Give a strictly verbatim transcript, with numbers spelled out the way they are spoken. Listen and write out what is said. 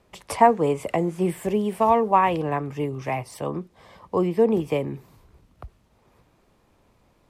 Tywydd yn ddifrifol wael am ryw reswm, wyddwn i ddim.